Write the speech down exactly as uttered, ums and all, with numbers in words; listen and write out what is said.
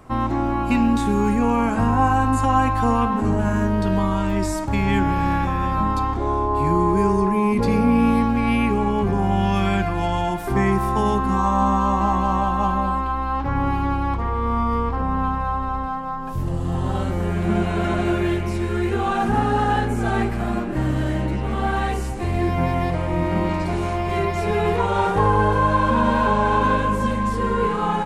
Into your hands I commend my spirit. You will redeem me, O Lord, O faithful God. Father, into your hands I commend my spirit. Into your hands, into your